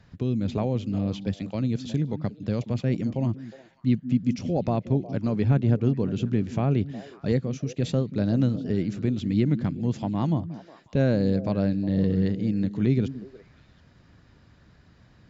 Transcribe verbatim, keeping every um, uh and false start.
både Mads Laursen og Sebastian Grønning efter Silkeborg-kampen, der også bare sagde, jamen prøv at, vi, vi, vi tror bare på, at når vi har de her dødbolde, så bliver vi farlige. Og jeg kan også huske, at jeg sad blandt andet øh, i forbindelse med hjemmekamp mod Fremad Amager. Der øh, var der en, øh, en kollega, der